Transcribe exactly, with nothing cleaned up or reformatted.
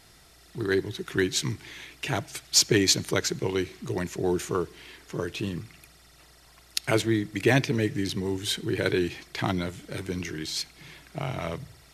we were able to create some cap space and flexibility going forward for, for our team. As we began to make these moves, we had a ton of, of injuries. Uh,